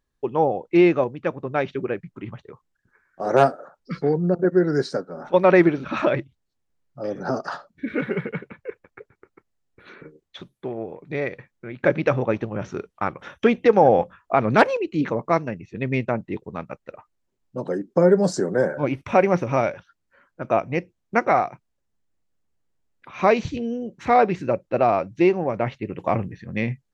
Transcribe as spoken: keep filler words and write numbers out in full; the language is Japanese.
の映画を見たことない人ぐらいびっくりしましたよ。あら、そんなレベルでしたか。そんなレベルです。はい。あら。ちょっとね、一回見た方がいいと思います。あのと言ってもあの、何見ていいか分かんないんですよね、名探偵コナンだったら。なんかいっぱいありますよね。いっぱいあります、はい。なんか、ね、なんか配信サービスだったら全話出してるとかあるんですよね。